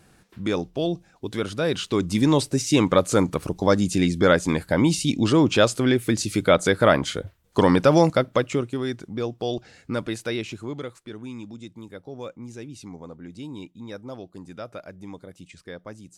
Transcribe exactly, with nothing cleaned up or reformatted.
Белпол утверждает, что девяносто семь процентов руководителей избирательных комиссий уже участвовали в фальсификациях раньше. Кроме того, как подчеркивает Белпол, на предстоящих выборах впервые не будет никакого независимого наблюдения и ни одного кандидата от демократической оппозиции.